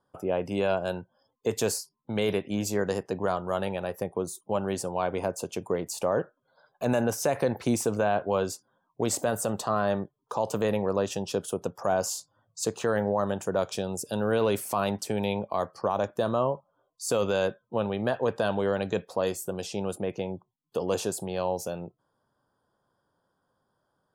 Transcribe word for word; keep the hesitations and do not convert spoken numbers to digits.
the idea, and it just made it easier to hit the ground running, and I think was one reason why we had such a great start. And then the second piece of that was we spent some time cultivating relationships with the press, securing warm introductions, and really fine-tuning our product demo so that when we met with them, we were in a good place. The machine was making delicious meals, and